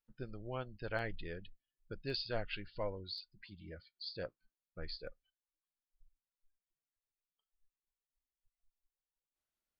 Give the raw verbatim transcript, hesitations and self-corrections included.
than the one that I did, but this actually follows the P D F step by step.